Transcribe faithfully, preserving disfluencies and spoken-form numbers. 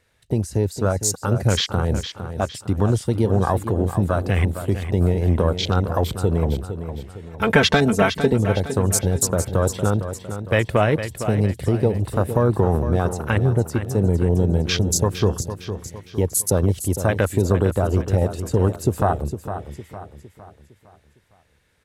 Flüchtlingshilfswerks Ankerstein hat die Bundesregierung aufgerufen, weiterhin Flüchtlinge in Deutschland aufzunehmen. Ankerstein sagte dem Redaktionsnetzwerk Deutschland, weltweit zwingen Kriege und Verfolgung mehr als hundertsiebzehn Millionen Menschen zur Flucht. Jetzt sei nicht die Zeit dafür, Solidarität zurückzufahren.